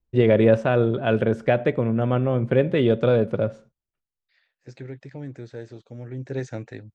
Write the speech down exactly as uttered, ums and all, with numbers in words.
Llegarías al, al rescate con una mano enfrente y otra detrás. Es que prácticamente, o sea, eso es como lo interesante.